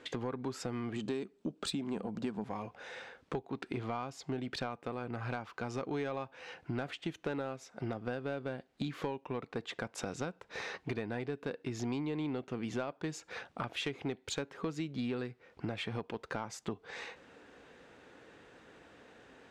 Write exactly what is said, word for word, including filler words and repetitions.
Tvorbu jsem vždy upřímně obdivoval. Pokud i vás, milí přátelé, nahrávka zaujala, navštivte nás na w w w tečka i folklor tečka c z, kde najdete i zmíněný notový zápis a všechny předchozí díly našeho podcastu.